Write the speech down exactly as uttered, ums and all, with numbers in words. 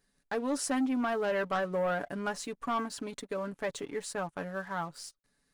I will send you my letter by Laura unless you promise me to go and fetch it yourself at her house.